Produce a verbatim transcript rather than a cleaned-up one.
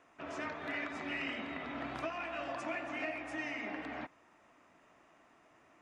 Champions League Final twenty eighteen.